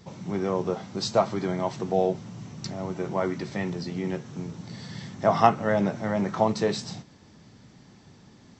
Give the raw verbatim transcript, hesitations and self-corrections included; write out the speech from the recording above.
with all the, the stuff we're doing off the ball, uh, with the way we defend as a unit and our hunt around the, around the contest.